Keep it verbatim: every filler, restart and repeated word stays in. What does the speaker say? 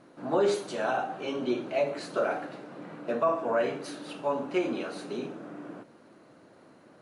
Moisture in the extract evaporates spontaneously